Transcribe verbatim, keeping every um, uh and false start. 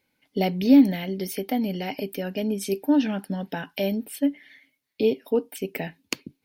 La biennale de cette année-là était organisée conjointement par Hentz et Rotzecker.